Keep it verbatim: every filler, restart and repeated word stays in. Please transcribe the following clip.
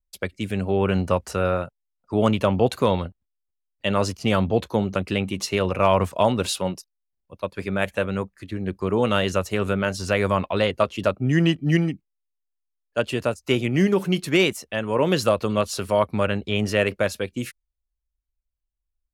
perspectieven horen dat uh, gewoon niet aan bod komen. En als iets niet aan bod komt, dan klinkt iets heel raar of anders. Want wat dat we gemerkt hebben ook gedurende corona, is dat heel veel mensen zeggen van, allee, dat je dat nu niet, nu, dat je dat tegen nu nog niet weet. En waarom is dat? Omdat ze vaak maar een eenzijdig perspectief